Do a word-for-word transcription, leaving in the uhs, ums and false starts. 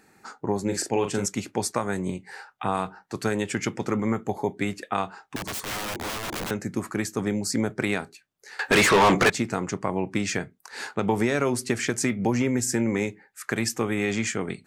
rôznych spoločenských postavení. A toto je niečo, čo potrebujeme pochopiť a túto svoju identitu v Kristovi musíme prijať. Rýchlo vám prečítam, čo Pavol píše. Lebo vierou ste všetci Božími synmi v Kristovi Ježišovi.